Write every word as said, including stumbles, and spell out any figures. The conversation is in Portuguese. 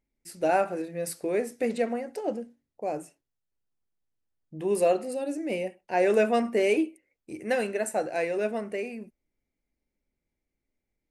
estudar, fazer as minhas coisas, perdi a manhã toda, quase. Duas horas, duas horas e meia. Aí eu levantei. e- Não, engraçado. Aí eu levantei.